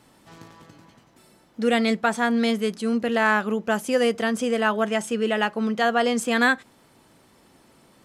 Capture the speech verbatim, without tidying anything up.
Durant el passat mes de juny, per l'agrupació de trànsit de la Guàrdia Civil a la Comunitat Valenciana,